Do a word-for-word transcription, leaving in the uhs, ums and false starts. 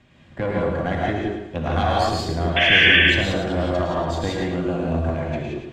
Go connected in the house. If you're not sure you're centered on the state, then connected.